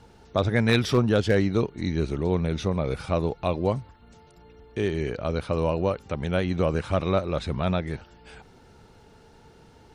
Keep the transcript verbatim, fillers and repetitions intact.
Pasa que Nelson ya se ha ido y desde luego Nelson ha dejado agua, eh, ha dejado agua, también ha ido a dejarla la semana que...